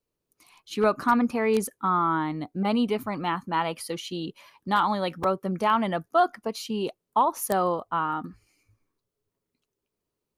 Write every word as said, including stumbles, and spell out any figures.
She wrote commentaries on many different mathematics. So she not only like wrote them down in a book, but she also um,